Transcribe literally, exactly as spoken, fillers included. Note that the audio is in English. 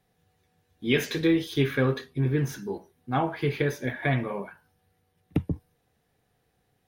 Yesterday he felt invincible, now he has a hangover.